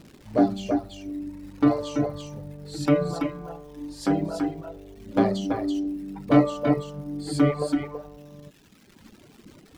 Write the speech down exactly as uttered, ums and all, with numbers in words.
baixo, baixo, baixo, cima, cima, cima, baixo, baixo, baixo, baixo, cima, cima.